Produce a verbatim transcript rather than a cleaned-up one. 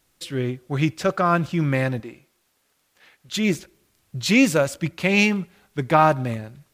ministry where he took on humanity. Jesus, Jesus became the God-man.